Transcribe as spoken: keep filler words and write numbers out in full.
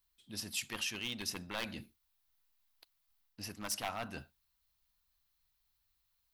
de cette supercherie, de cette blague, de cette mascarade.